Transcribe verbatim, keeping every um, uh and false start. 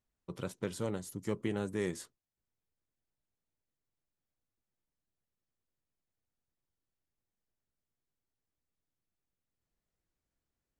otras personas. ¿Tú qué opinas de eso?